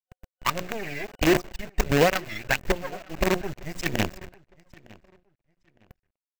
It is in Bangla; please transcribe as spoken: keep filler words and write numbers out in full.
আমাকে টেস্ট স্ট্রিপটা দেওয়ার আগে ডাক্তারবাবু ওটার উপর নিচে দিয়েছে।